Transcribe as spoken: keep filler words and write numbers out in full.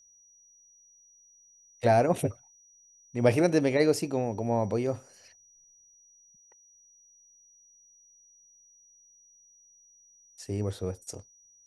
Claro. Imagínate, me caigo así como, como apoyó. Sí, por supuesto.